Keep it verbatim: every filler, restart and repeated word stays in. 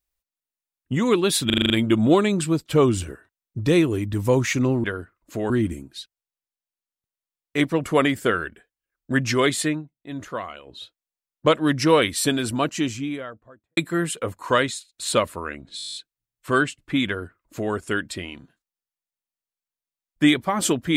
You are listening to Mornings with Tozer, daily devotional reader for readings. April twenty-third, Rejoicing in Trials. But rejoice inasmuch as ye are partakers of Christ's sufferings. First Peter four thirteen. The Apostle Peter